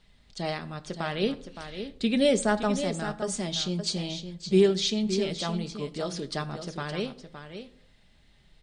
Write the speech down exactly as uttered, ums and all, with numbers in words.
ကြရမှာဖြစ်ပါတယ်ဒီကနေ့စားတောင်းဆိုင်မှာပတ်စံရှင်းခြင်း bill ရှင်းခြင်းအကြောင်းတွေကိုပြောဆိုကြမှာဖြစ်ပါတယ်